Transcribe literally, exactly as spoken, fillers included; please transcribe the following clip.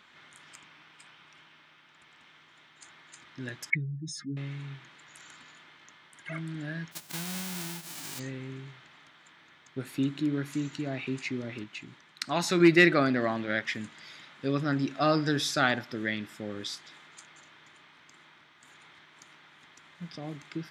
Let's go this way, and let's go this way. Rafiki, Rafiki, I hate you, I hate you. Also, we did go in the wrong direction. It was on the other side of the rainforest. It's all good